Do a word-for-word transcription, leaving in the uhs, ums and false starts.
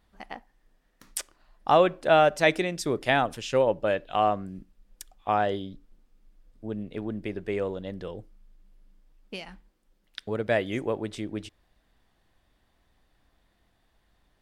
I would uh, take it into account for sure, but um, I wouldn't. It wouldn't be the be all and end all. Yeah. What about you? What would you? Would you?